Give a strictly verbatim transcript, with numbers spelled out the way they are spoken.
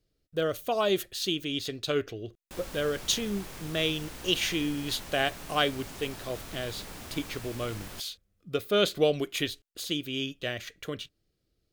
There are five C Vs in total, but there are two main issues that I would think of as teachable moments. The first one, which is C V E twenty